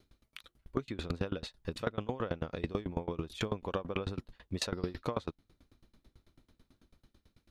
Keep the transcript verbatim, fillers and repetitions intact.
Põhjus on selles, et väga noorena ei toimu evolutsioon korrapäraselt, mis aga võib kaasa